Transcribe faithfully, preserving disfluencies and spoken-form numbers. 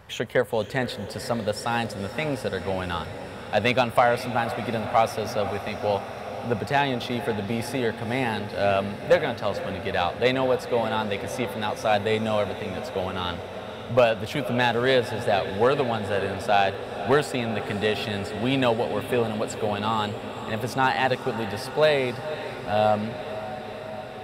extra careful attention to some of the signs and the things that are going on. I think on fire sometimes we get in the process of, we think, well, the battalion chief or the B C or command, um, they're going to tell us when to get out. They know what's going on. They can see it from the outside. They know everything that's going on. But the truth of the matter is, is that we're the ones that are inside. We're seeing the conditions. We know what we're feeling and what's going on. And if it's not adequately displayed, um,